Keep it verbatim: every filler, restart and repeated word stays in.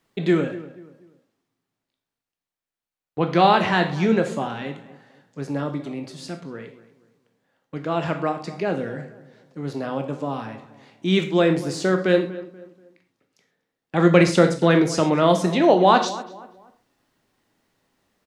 do it. What God had unified was now beginning to separate. What God had brought together, there was now a divide. Eve blames the serpent. Everybody starts blaming someone else. And do you know what? Watch.